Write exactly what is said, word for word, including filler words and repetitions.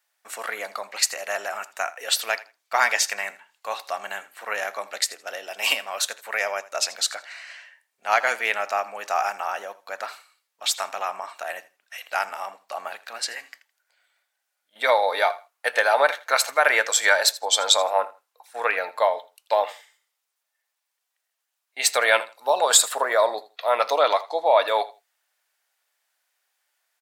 Furian kompleksin edelleen on, että jos tulee kahdenkeskeinen kohtaaminen Furia ja kompleksin välillä, niin mä uskon, että Furia voittaa sen, koska ne on aika hyvin noita muita N A-joukkoita vastaan pelaamaan, tai ei nyt ei N A, mutta amerikkalaisia. Joo, ja etelä-amerikkalaista väriä tosiaan Espooseen saadaan Furian kautta. Historian valoissa Furia on ollut aina todella kovaa joukkoa.